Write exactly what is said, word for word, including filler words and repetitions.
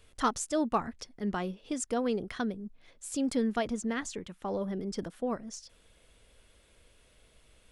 Top still barked, and by his going and coming, seemed to invite his master to follow him into the forest.